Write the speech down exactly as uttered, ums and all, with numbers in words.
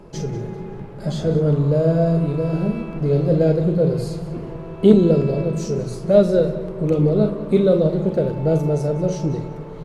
Ashhadu an la ilaha deganda la'ni ko'tarasiz. Illallohni tushirasiz. Ba'zi ulamolar illallohni ko'taradi. Ba'zi mazhablar shunday.